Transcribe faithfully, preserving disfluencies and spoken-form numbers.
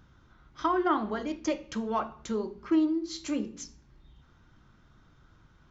how long will it take to walk to Queen Street?